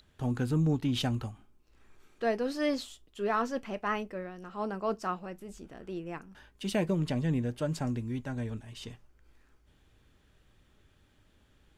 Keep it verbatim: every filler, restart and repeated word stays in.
同，可是目的相同。对，都是主要是陪伴一个人，然后能够找回自己的力量。接下来跟我们讲一下你的专长领域大概有哪一些？